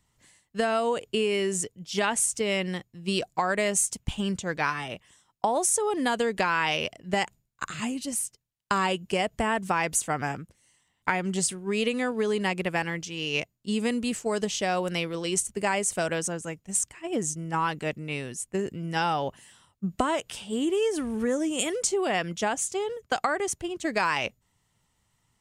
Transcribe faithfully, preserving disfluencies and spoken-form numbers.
though, is Justin, the artist painter guy. Also another guy that I just, I get bad vibes from him. I'm just reading a really negative energy. Even before the show, when they released the guy's photos, I was like, this guy is not good news. This, no. But Katie's really into him. Justin, the artist painter guy.